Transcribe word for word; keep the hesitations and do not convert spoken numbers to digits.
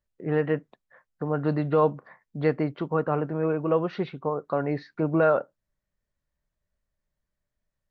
related তোমার যদি job যেতে ইচ্ছুক হয় তাহলে তুমি এগুলো অবশ্যই শিখো, কারণ এই স্কিলগুলা